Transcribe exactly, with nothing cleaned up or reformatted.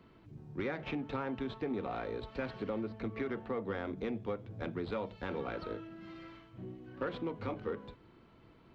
Reaction time to stimuli is tested on this computer program input and result analyzer. Personal comfort